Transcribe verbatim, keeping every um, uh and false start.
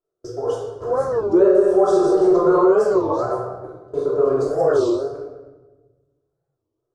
Force. Do we have the forces and capabilities? Capabilities of force.